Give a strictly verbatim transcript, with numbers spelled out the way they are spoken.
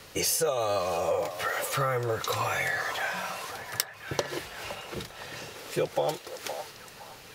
So, prime required. Fuel pump.